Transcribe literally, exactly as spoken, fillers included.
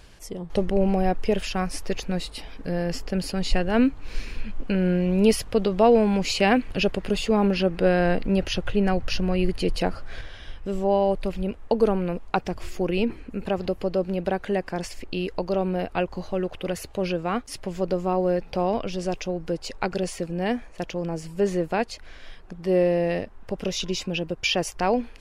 To była moja pierwsza styczność z tym sąsiadem. Nie spodobało mu się, że poprosiłam, żeby nie przeklinał przy moich dzieciach. Wywołało to w nim ogromny atak furii. Prawdopodobnie brak lekarstw i ogromy alkoholu, które spożywa, spowodowały to, że zaczął być agresywny, zaczął nas wyzywać. Gdy poprosiliśmy, żeby przestał,